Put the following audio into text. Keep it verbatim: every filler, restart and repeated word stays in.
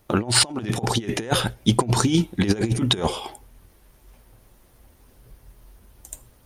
l'ensemble des propriétaires, y compris les agriculteurs.